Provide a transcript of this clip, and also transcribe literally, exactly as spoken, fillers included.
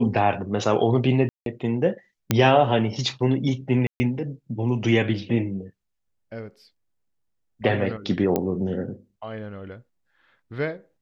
derdim. Mesela onu birine dinlettiğinde ya hani hiç bunu ilk dinlediğinde bunu duyabildin mi? Evet. Aynen Demek öyle. gibi olur yani. Aynen öyle. Ve